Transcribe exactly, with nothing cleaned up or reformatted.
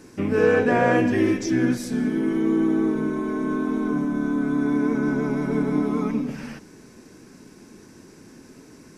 The dandy too soon.